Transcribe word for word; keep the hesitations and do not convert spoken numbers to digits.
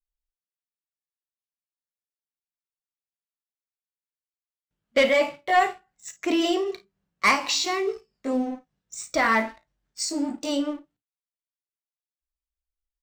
Director screamed action to start shooting.